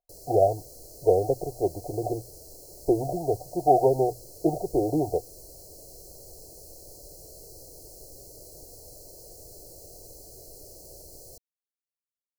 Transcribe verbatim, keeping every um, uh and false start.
ഞാൻ വേണ്ടത്ര ശ്രദ്ധിച്ചില്ലെങ്കിൽ പെയിന്റിംഗ് നശിച്ചു പോകുമെന്ന് എനിക്ക് പേടിയുണ്ട്.